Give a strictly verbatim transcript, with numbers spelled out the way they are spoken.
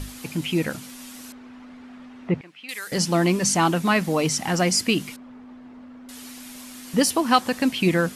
The computer. The computer is learning the sound of my voice as I speak. This will help the computer